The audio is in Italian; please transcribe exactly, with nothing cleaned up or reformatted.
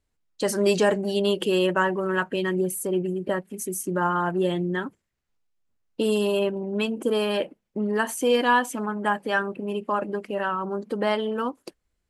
Cioè, sono dei giardini che valgono la pena di essere visitati se si va a Vienna. E mentre la sera siamo andate anche, mi ricordo che era molto bello,